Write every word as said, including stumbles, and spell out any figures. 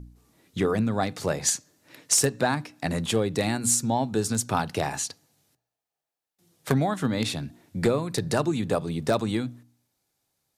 You're in the right place. Sit back and enjoy Dan's Small Business Podcast. For more information, go to w w w